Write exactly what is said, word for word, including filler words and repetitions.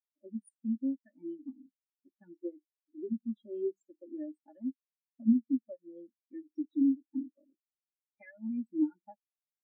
It's a staple for anyone. It comes with beautiful shades to fit your aesthetic, but most importantly, you're ditching the chemicals. CaratAway's non-toxic